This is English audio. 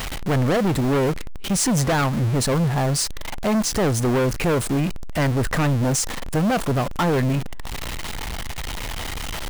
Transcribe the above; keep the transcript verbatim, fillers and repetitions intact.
When ready to work, he sits down in his own house and studies the world carefully and with kindness, though not without irony.